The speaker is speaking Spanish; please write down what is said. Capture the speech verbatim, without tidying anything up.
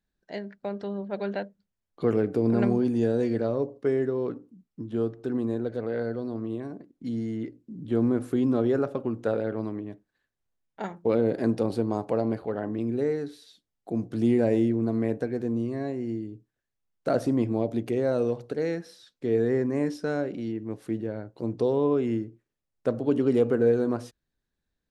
en- con tu facultad, Correcto, una una, movilidad de grado, pero yo terminé la carrera de agronomía y yo me fui, no había la facultad de agronomía. ah, Pues entonces más para mejorar mi inglés, cumplir ahí una meta que tenía y así mismo apliqué a dos tres, quedé en esa y me fui ya con todo y tampoco yo quería perder demasiado.